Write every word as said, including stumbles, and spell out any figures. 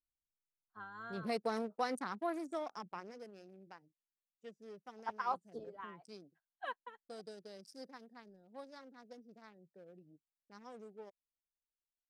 啊，你可以观观察，或是说啊，把那个粘蝇板就是放在那一层的附近，对对对，试看看呢，或是让它跟其他人隔离，然后如果